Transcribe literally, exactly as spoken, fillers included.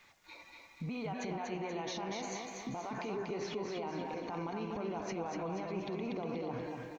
Bilatzen ari dela esanez, badakigu gezurrean eta manipulazioan oinarriturik daudela.